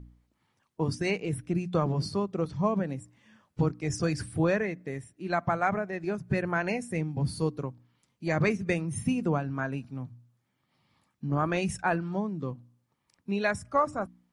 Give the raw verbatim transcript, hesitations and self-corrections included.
Os he escrito a vosotros, jóvenes, porque sois fuertes y la palabra de Dios permanece en vosotros y habéis vencido al maligno. No améis al mundo, ni las cosas